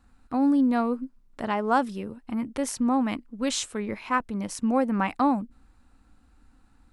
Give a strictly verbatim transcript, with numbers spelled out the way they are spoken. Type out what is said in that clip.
Only know that I love you, and at this moment wish for your happiness more than my own.